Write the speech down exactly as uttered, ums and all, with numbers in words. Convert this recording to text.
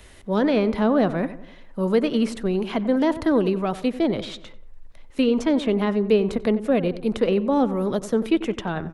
One end, however, over the east wing had been left only roughly finished, the intention having been to convert it into a ballroom at some future time.